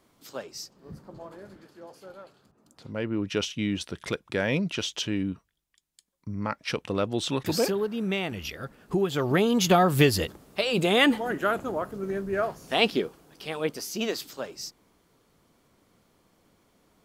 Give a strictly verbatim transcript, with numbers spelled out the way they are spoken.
place. Let's come on in and get you all set up. So maybe we'll just use the clip gain just to match up the levels a little bit. Facility manager who has arranged our visit. Hey, Dan. Good morning, Jonathan. Welcome to the N B L. Thank you. I can't wait to see this place.